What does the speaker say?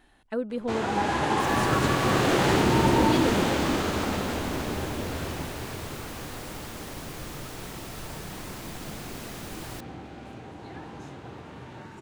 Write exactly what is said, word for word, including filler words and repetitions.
I would be holding